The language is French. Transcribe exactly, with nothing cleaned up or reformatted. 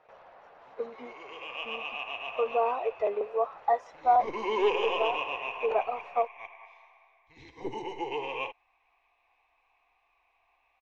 Omar est allé voir Asma et Omar et l'a informé.